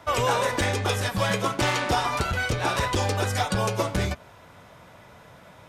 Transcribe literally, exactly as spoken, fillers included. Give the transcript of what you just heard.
La de Tempa se fue con Tempa, la de Tumba escapó con Timba.